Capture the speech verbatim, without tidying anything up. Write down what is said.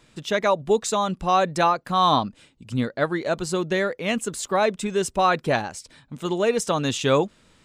to check out books on pod dot com. You can hear every episode there and subscribe to this podcast. And for the latest on this show,